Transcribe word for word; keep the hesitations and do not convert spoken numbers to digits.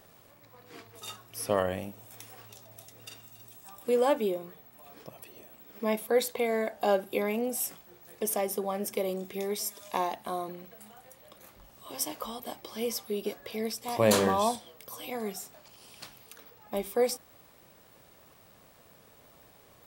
Sorry. We love you. Love you. My first pair of earrings, besides the ones getting pierced at, um, what was that called? That place where you get pierced at Claire's. in the mall? Claire's. My first